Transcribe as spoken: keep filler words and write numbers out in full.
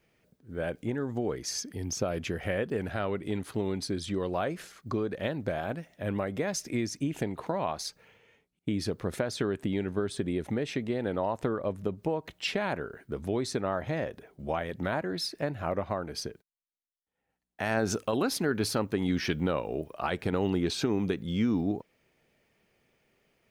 that inner voice inside your head and how it influences your life, good and bad. And my guest is Ethan Kross. He's a professor at the University of Michigan and author of the book Chatter, The Voice in Our Head, Why It Matters and How to Harness It. As a listener to Something You Should Know, I can only assume that you